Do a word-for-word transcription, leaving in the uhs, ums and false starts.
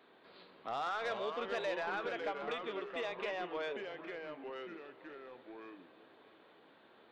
ആകെ മൂത്രിച്ചല്ലേ രാവിലെ കംപ്ലീറ്റ് വൃത്തിയാക്കിയാ ഞാൻ പോയത്.